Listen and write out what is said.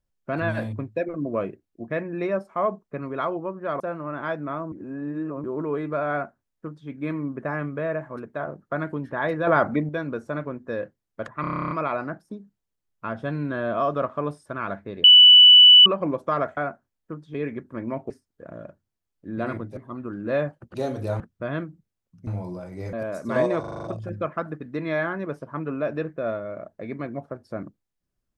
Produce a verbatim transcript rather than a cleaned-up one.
فانا تمام. كنت سايب الموبايل، وكان ليا اصحاب كانوا بيلعبوا بابجي على مثلا، وانا قاعد معاهم يقولوا ايه بقى، شفتش الجيم بتاع امبارح ولا بتاع. فانا كنت عايز العب جدا، بس انا كنت بتحمل على نفسي عشان آه، اقدر اخلص السنه على خير يعني. والله خلصتها على خير، شفت خير، جبت مجموع كويس، آه، اللي انا كنت مم. الحمد لله جامد يا عم. فاهم. مم، والله جامد آه، مع اني ما كنتش اشطر حد في الدنيا يعني، بس الحمد لله قدرت آه، اجيب مجموع في ثالثه ثانوي.